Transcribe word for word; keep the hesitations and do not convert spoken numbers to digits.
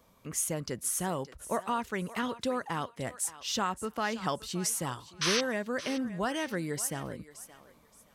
scented soap, or offering outdoor outfits, Shopify helps you sell. Wherever and whatever you're selling.